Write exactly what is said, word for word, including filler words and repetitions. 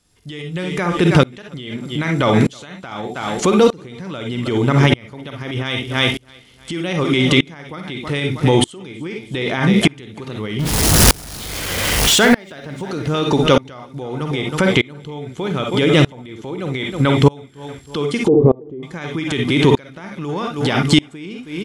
về nâng cao tinh thần trách nhiệm, năng động, sáng tạo, phấn đấu thực hiện thắng lợi nhiệm vụ năm hai nghìn không trăm hai mươi hai. Chiều nay hội nghị triển khai quán triệt thêm một số nghị quyết, đề án, chương trình của Thành ủy. Sáng nay tại thành phố Cần Thơ, Cục Trồng trọt, Bộ Nông nghiệp Phát triển nông thôn phối hợp với Văn phòng điều phối nông nghiệp nông thôn tổ chức cuộc họp triển khai quy trình kỹ thuật canh tác lúa giảm chi phí